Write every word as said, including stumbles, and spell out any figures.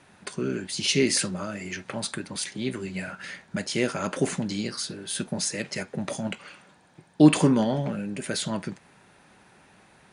entre psyché et soma. Et je pense que dans ce livre, il y a matière à approfondir ce, ce concept et à comprendre autrement, de façon un peu